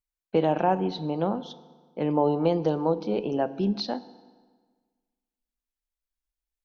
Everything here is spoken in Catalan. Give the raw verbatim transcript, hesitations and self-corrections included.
Per a radis menors, el moviment del motlle i la pinça